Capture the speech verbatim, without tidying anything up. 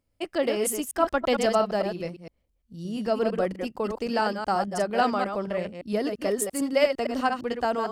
ಬೇರೆ ಕಡೆ ಸಿಕ್ಕಾಪಟ್ಟೆ ಜವಾಬ್ದಾರಿ ಇವೆ. ಈಗ ಅವ್ರು ಬಡ್ತಿ ಕೊಡ್ತಿಲ್ಲ ಅಂತ ಜಗಳ ಮಾಡ್ಕೊಂಡ್ರೆ ಎಲ್ರ್ ಕೆಲ್ಸದಿಂದ್ಲೇ ತೆಗ್ದ್‌ಹಾಕ್ಬಿಡ್ತಾರೋ